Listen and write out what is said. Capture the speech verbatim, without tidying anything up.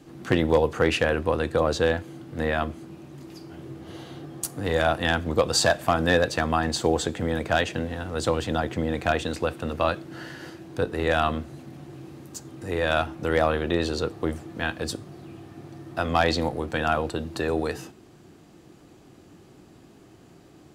pretty well appreciated by the guys there. The, um, the, uh, you know, we've got the sat phone there, that's our main source of communication. You know, there's obviously no communications left in the boat, but the, um, the, uh, the reality of it is, is that we've, you know, it's amazing what we've been able to deal with.